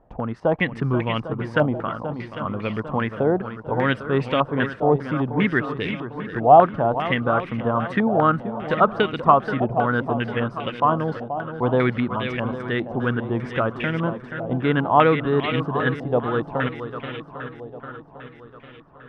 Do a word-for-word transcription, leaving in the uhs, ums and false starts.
twenty-second to move on to the semifinals. On November twenty-third, the Hornets faced off against fourth-seeded Weber State. The Wildcats came back from down two one to upset the top-seeded Hornets and advance to the finals, where they would beat Montana State to win the Big Sky tournament and gain an auto bid into the N C double A tournament.